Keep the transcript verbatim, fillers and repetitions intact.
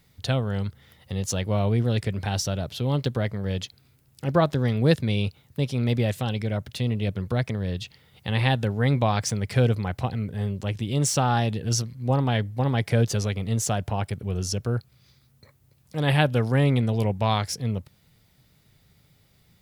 hotel room. And it's like, well, we really couldn't pass that up. So we went to Breckenridge. I brought the ring with me, thinking maybe I'd find a good opportunity up in Breckenridge. And I had the ring box in the coat of my po- and, and like the inside. This is one of my one of my coats has like an inside pocket with a zipper, and I had the ring in the little box in the